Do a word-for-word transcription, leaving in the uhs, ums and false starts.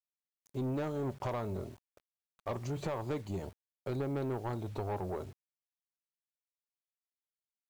Inna i imeqqranen: Rǧut-aɣ dagi alamma nuɣal-d ɣur-wen.